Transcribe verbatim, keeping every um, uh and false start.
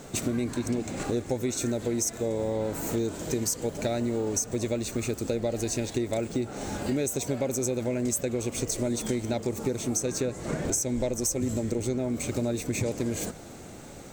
Miękkich nóg po wyjściu na boisko w tym spotkaniu. Spodziewaliśmy się tutaj bardzo ciężkiej walki i my jesteśmy bardzo zadowoleni z tego, że przetrzymaliśmy ich napór w pierwszym secie. Są bardzo solidną drużyną, przekonaliśmy się o tym już